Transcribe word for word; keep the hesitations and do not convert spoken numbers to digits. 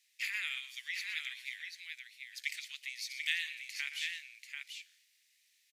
have, the reason why they're here, the reason why they're here is because what these men capture.